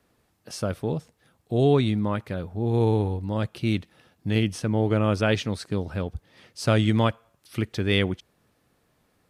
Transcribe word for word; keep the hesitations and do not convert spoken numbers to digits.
so forth. Or you might go, whoa, my kid needs some organisational skill help. So you might flick to there, which